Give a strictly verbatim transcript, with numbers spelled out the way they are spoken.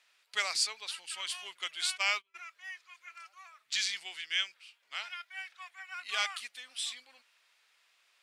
recuperação das funções públicas do Estado, desenvolvimento, né? E aqui tem um símbolo